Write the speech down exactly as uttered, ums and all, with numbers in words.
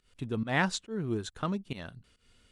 to the Master who has come again